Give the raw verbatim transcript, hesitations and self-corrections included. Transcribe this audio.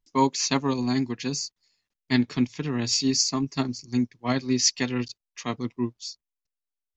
spoke several languages, and confederacies sometimes linked widely scattered tribal groups.